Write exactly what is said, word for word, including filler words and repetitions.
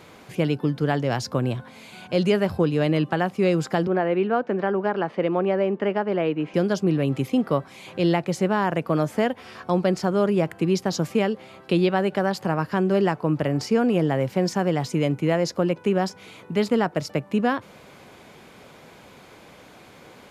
y cultural de Baskonia. El diez de julio, en el Palacio Euskalduna de Bilbao, tendrá lugar la ceremonia de entrega de la edición dos mil veinticinco, en la que se va a reconocer a un pensador y activista social que lleva décadas trabajando en la comprensión y en la defensa de las identidades colectivas desde la perspectiva